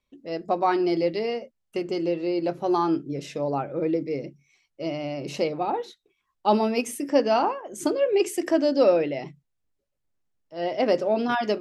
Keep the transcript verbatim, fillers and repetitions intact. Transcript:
E, babaanneleri dedeleriyle falan yaşıyorlar. Öyle bir e, şey var. Ama Meksika'da, sanırım Meksika'da da öyle. E, evet, onlar da